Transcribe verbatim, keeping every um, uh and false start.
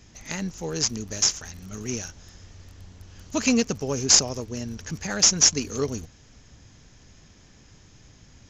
and for his new best friend, Maria. Looking at The Boy Who Saw the Wind, comparisons to the early